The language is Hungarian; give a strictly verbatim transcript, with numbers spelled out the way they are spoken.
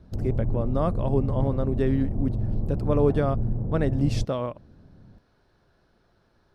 képek vannak, ahonnan, ahonnan ugye úgy, úgy tehát valahogy a, van egy lista